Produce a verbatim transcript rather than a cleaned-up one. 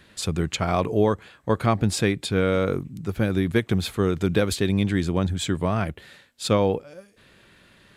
of their child, or or compensate uh, the the victims for the devastating injuries, the ones who survived. So